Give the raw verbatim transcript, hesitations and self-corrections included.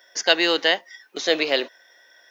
इसका भी होता है, उसमें भी हेल्प